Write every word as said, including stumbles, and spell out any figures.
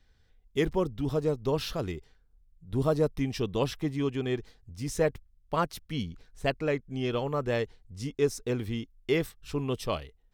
এরপর দুহাজার দশ সালে দুহাজার তিনশো দশ কেজি ওজনের জিস্যাট পাঁচ পি স্যাটেলাইট নিয়ে রওনা দেয় জিএসএলভি এফ শূন্য ছয়